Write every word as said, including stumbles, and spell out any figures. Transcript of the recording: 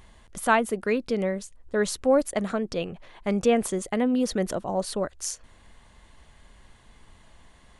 Besides the great dinners, there were sports and hunting, and dances and amusements of all sorts.